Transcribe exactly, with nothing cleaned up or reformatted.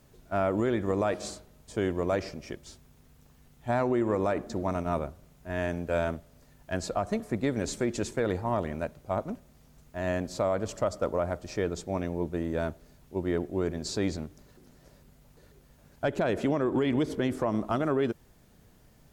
uh, really relates to relationships, how we relate to one another. And, um, and so I think forgiveness features fairly highly in that department. And so I just trust that what I have to share this morning will be, uh, will be a word in season. Okay, if you want to read with me from, I'm going to read